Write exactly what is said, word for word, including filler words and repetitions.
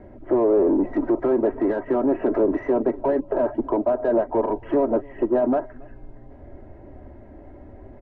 el Instituto de Investigaciones en Rendición de Cuentas y Combate a la Corrupción, así se llama,